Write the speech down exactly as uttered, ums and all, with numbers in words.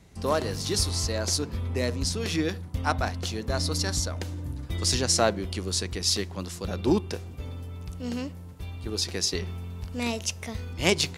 Histórias de sucesso devem surgir a partir da associação. Você já sabe o que você quer ser quando for adulta? Uhum. O que você quer ser? Médica. Médica?